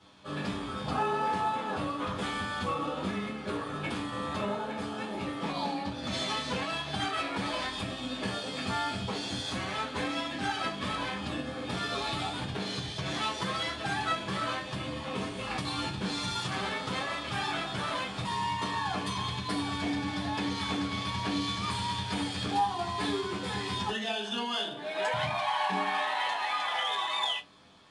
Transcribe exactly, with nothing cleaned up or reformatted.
How you guys doing?